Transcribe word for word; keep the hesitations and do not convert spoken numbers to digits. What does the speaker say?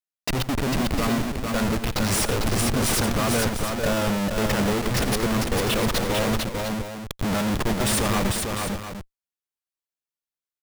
Techniker, die dann, dann wirklich dieses, äh, dieses zentrale ähm, Data Lake insgesamt bei euch aufzubauen und dann einen Fokus zu haben.